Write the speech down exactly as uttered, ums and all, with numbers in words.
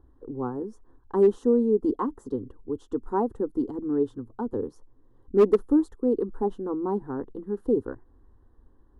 was, I assure you, the accident which deprived her of the admiration of others made the first great impression on my heart in her favour.